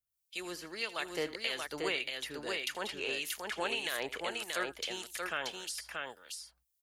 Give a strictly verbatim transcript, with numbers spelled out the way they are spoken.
He was re-elected as the Whig to the twenty-eighth, twenty-ninth, and thirteenth Congress.